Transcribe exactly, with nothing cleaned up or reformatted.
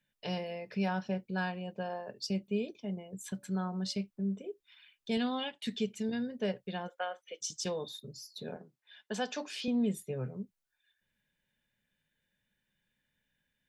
e, kıyafetler ya da şey değil, hani satın alma şeklim değil. Genel olarak tüketimimi de biraz daha seçici olsun istiyorum. Mesela çok film izliyorum.